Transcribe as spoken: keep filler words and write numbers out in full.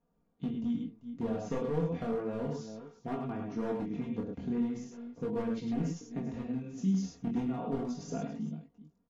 Indeed, there are several parallels one might draw between the play's origins and tendencies within our own society.